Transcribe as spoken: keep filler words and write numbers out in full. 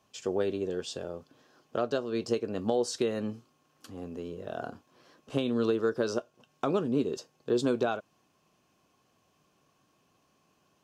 extra weight either. So, but I'll definitely be taking the Moleskin and the uh, pain reliever because I'm going to need it. There's no doubt.